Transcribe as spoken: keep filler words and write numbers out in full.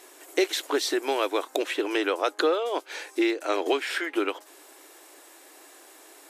expressément avoir confirmé leur accord et un refus de leur